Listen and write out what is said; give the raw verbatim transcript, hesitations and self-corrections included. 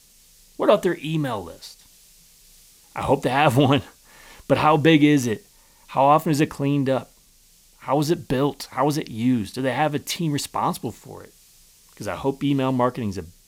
What about their email list? I hope to have one, but how big is it? How often is it cleaned up? How is it built? How is it used? Do they have a team responsible for it? Because I hope email marketing is a